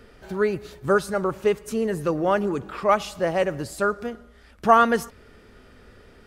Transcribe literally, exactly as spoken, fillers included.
three, verse number fifteen, is the one who would crush the head of the serpent, promised